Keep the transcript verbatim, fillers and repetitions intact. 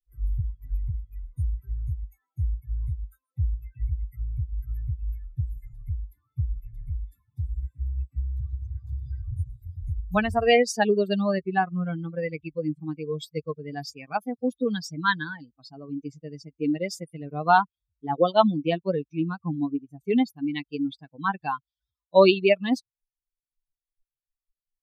Buenas tardes, saludos de nuevo de Pilar Nuero en nombre del equipo de informativos de COPE de la Sierra. Hace justo una semana, el pasado veintisiete de septiembre, se celebraba la Huelga Mundial por el Clima con movilizaciones también aquí en nuestra comarca. Hoy viernes